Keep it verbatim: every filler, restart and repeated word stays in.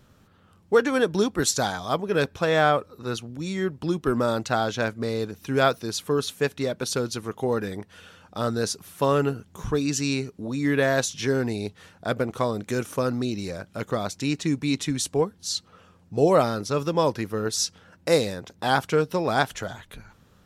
We're doing it blooper style. I'm going to play out this weird blooper montage I've made throughout this first fifty episodes of recording on this fun, crazy, weird-ass journey I've been calling Good Fun Media across D two B two Sports, Morons of the Multiverse, and After the Laugh Track.